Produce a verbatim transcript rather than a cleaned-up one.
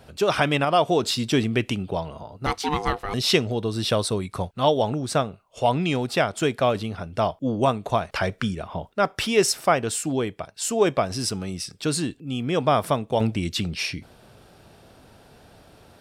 就还没拿到货期就已经被订光了哦。那基本上反正现货都是销售一空，然后网络上黄牛价最高已经喊到五万块台币了齁。那 P S 五 的数位版，数位版是什么意思？就是你没有办法放光碟进去。